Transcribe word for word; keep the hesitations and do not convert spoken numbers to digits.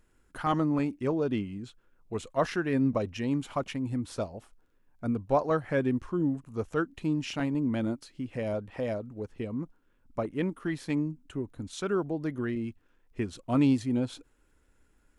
commonly ill at ease, was ushered in by James Hutching himself, and the butler had improved the thirteen shining minutes he had had with him by increasing to a considerable degree his uneasiness